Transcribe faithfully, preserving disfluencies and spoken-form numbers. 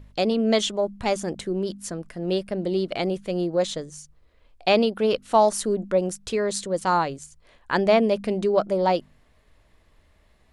Any miserable peasant who meets him can make him believe anything he wishes. Any great falsehood brings tears to his eyes, and then they can do what they like.